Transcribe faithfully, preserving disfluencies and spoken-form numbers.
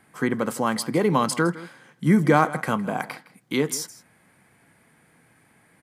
created by the Flying Spaghetti Monster, you've got a comeback. It's